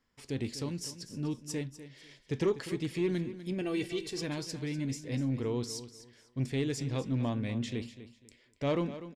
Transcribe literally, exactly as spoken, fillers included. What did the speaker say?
die ich sonst nutze. Der Druck für die Firmen, immer neue Features herauszubringen, ist enorm groß. Und Fehler sind halt nun mal menschlich. Darum